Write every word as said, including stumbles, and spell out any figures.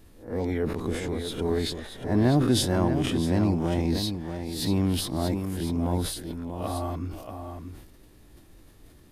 earlier book of short stories, and now Gazelle, which in many ways seems like the most um,